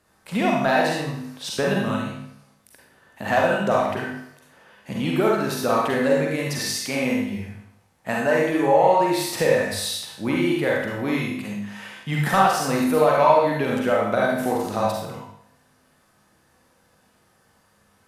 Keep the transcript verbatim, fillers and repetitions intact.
Can you imagine spending money and having a doctor, and you go to this doctor and they begin to scan you, and they do all these tests week after week, and you constantly feel like all you're doing is driving back and forth to the hospital.